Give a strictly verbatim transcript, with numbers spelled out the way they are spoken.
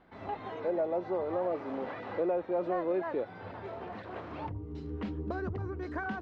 Έλα, Λαζό, έλα μαζί μου. Έλα, χρειάζομαι βοήθεια.